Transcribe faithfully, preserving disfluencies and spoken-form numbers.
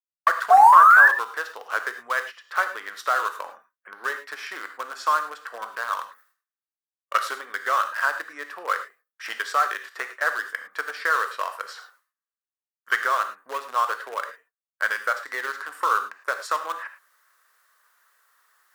Our twenty-five caliber pistol had been wedged tightly in styrofoam and rigged to shoot when the sign was torn down. Assuming the gun had to be a toy, she decided to take everything to the sheriff's office. The gun was not a toy, and investigators confirmed that someone